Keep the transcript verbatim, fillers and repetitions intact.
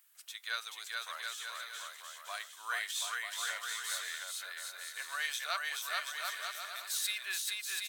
Together with together, Christ, together, Christ, by grace, grace, grace, grace, and raised up, raised up, and seated, seated,